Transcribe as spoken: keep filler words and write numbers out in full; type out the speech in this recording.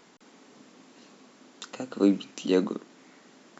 как выбить легу